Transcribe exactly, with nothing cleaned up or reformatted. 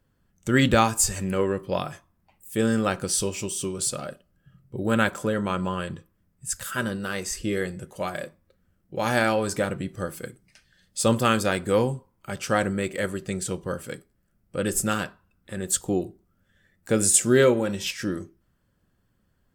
Three dots and no reply. Feeling like a social suicide. But when I clear my mind, it's kind of nice here in the quiet. Why I always gotta be perfect. Sometimes I go, I try to make everything so perfect. But it's not, and it's cool. Cause it's real when it's true.